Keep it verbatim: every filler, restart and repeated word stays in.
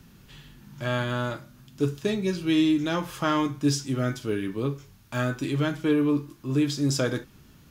Uh, the thing is, we now found this event variable, and the event variable lives inside a